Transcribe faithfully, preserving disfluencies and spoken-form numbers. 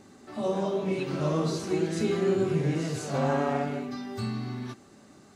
Hold me closely to his side.